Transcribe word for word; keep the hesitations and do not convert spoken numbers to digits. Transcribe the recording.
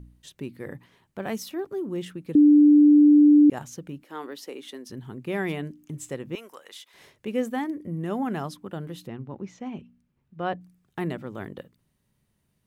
speaker, but I certainly wish we could gossipy conversations in Hungarian instead of English, because then no one else would understand what we say. But I never learned it.